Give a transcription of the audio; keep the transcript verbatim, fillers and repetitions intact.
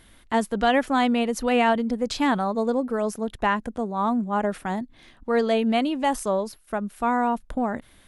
As the butterfly made its way out into the channel, the little girls looked back at the long waterfront, where lay many vessels from far-off port.